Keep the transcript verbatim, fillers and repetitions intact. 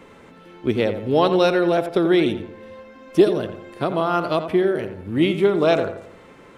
We have one letter left to read. Dylan, come on up here and read your letter.